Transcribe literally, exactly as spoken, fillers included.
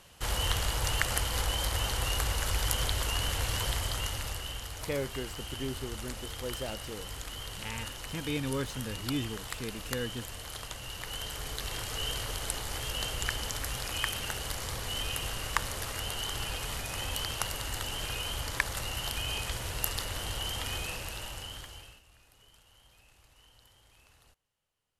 Characters the producer would rent this place out to. Nah, can't be any worse than the usual shady characters.